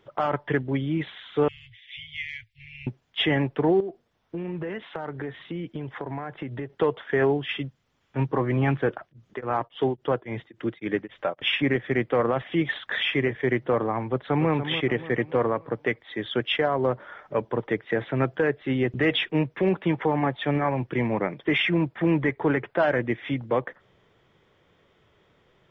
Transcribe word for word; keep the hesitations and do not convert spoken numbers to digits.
ar trebui să fie un centru unde s-ar găsi informații de tot felul și în proveniență de la absolut toate instituțiile de stat. Și referitor la fisc, și referitor la învățământ, și referitor la protecție socială, protecția sănătății. Deci un punct informațional în primul rând. Este și un punct de colectare de feedback.